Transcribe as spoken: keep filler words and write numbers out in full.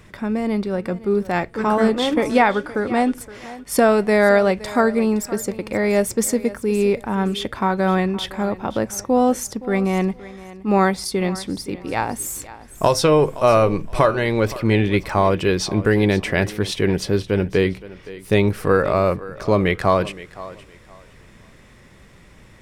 come in and do like a booth at college fair, yeah recruitments so they're like targeting specific areas, specifically um, Chicago and Chicago public schools, to bring in more students from C P S. Also, um, partnering with community colleges and bringing in transfer students has been a big thing for uh, Columbia College.